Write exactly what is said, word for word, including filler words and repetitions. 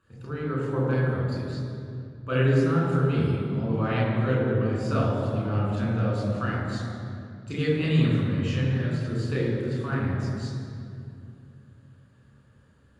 three or four bankruptcies. But it is not for me, although I am credited myself to the amount of ten thousand francs, to give any information as to the state of his finances.